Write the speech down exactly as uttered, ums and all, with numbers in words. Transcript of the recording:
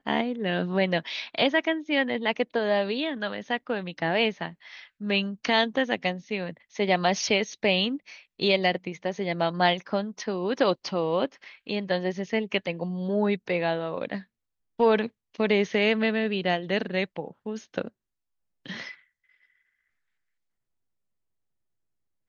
Ay, no, bueno, esa canción es la que todavía no me saco de mi cabeza. Me encanta esa canción. Se llama Chest Pain y el artista se llama Malcolm Todd o Todd y entonces es el que tengo muy pegado ahora por por ese meme viral de Repo, justo.